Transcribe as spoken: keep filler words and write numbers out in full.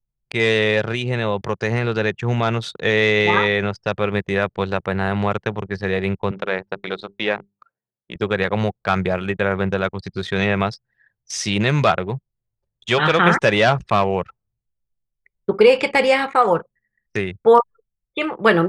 que rigen o protegen los derechos humanos, ¿Ya? eh, no está permitida pues la pena de muerte porque sería ir en contra de esta filosofía y tocaría como cambiar literalmente la constitución y demás. Sin embargo, yo creo que Ajá. estaría a favor. ¿Tú crees que estarías a favor? Sí. ¿Por qué? Bueno,